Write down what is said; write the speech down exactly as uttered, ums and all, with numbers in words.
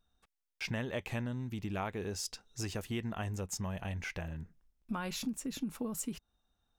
Schnell erkennen, wie die Lage ist, sich auf jeden Einsatz neu einstellen. Meistens ist ein Vorsicht